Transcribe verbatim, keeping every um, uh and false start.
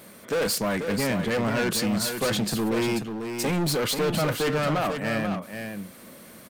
this. Like, this, again, like, Jalen Hurts, he's fresh into the league. Teams are still trying to figure him out. And